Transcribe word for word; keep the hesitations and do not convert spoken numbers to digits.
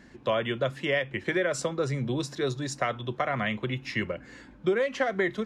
da FIEP, Federação das Indústrias do Estado do Paraná, em Curitiba. Durante a abertura